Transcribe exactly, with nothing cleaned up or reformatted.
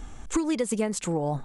Fruit Lead is against rule.